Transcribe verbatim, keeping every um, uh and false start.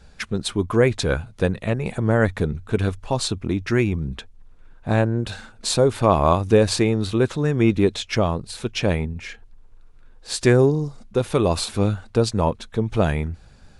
were greater than any American could have possibly dreamed, and so far there seems little immediate chance for change. Still, the philosopher does not complain.